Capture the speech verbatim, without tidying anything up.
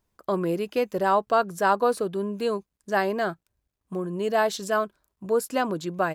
अमेरिकेंत रावपाक जागो सोदून दिवंक जायना म्हूण निराश जावन बसल्या म्हजी बाय.